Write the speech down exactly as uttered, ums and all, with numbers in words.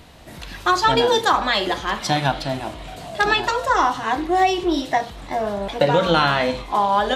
เอาช่องนี้คือเจาะใหม่เหรอคะใช่ครับใช่ครับทำไมต้องเจาะคะเพื่อให้มีแต่เออเป็นลวดลายอ๋อ